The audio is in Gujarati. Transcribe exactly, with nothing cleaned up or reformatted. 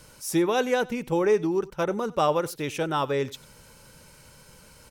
સેવાલિયાથી થોડે દૂર થર્મલ પાવર સ્ટેશન આવેલ છે.